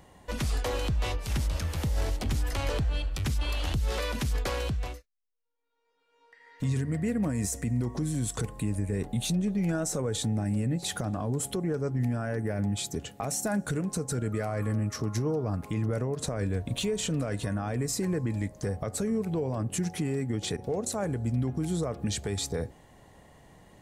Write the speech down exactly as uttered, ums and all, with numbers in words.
yirmi bir Mayıs bin dokuz yüz kırk yedi'de İkinci Dünya Savaşı'ndan yeni çıkan Avusturya'da dünyaya gelmiştir. Aslen Kırım Tatarı bir ailenin çocuğu olan İlber Ortaylı, iki yaşındayken ailesiyle birlikte atayurdu olan Türkiye'ye göç etti. Ortaylı bin dokuz yüz altmış beş'te